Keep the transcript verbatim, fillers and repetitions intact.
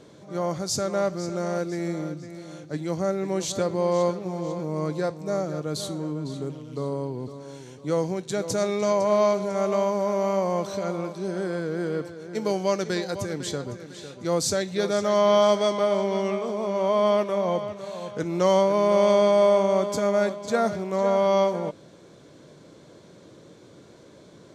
یا حسن ابن علی ایها المجتبی یا ابن رسول الله یا حجت الله علی خلقه. این به عنوان بیعت امشبه. یا سیدنا و مولانا انا توجهنا